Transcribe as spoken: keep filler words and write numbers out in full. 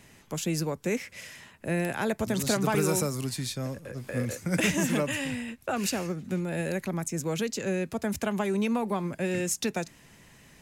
po sześć złotych. Ale potem Można w tramwaju... do prezesa zwrócić o... no, musiałabym reklamację złożyć. Potem w tramwaju nie mogłam sczytać